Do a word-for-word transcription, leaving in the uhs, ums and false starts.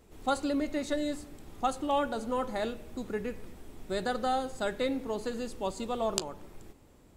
First limitation is first law does not help to predict whether the certain process is possible or not.